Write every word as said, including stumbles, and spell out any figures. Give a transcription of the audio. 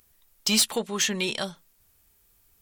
disproportioneret